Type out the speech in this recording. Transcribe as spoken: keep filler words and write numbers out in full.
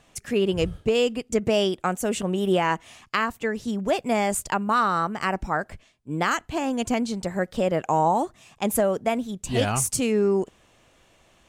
creating a big debate on social media after he witnessed a mom at a park not paying attention to her kid at all. And so then he takes yeah. to